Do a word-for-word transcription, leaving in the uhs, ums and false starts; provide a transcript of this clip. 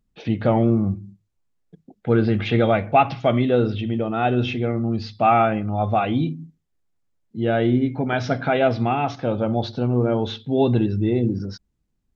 Fica um, por exemplo, chega vai, quatro famílias de milionários chegando num spa no Havaí, e aí começa a cair as máscaras, vai mostrando, né, os podres deles, assim.